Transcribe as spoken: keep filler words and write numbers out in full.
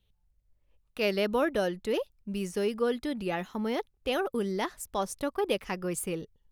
কেলেবৰ দলটোৱে বিজয়ী গ'লটো দিয়াৰ সময়ত তেওঁৰ উল্লাস স্পষ্টকৈ দেখা গৈছিল